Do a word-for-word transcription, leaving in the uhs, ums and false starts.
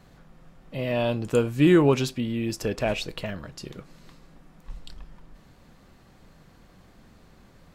and the view will just be used to attach the camera to.